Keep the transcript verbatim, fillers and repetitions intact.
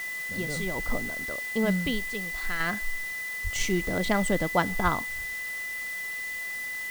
也是有可能的，因为毕竟他取得香水的管道